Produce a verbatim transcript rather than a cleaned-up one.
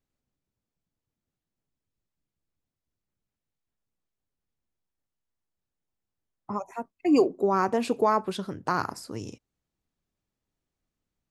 哦，它它有瓜，但是瓜不是很大，所以